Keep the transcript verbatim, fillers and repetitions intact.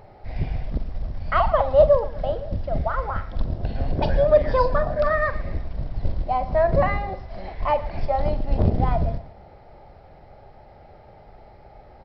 I'm a little baby chihuahua. I think it's chihuahua. Yeah, sometimes actually we do that.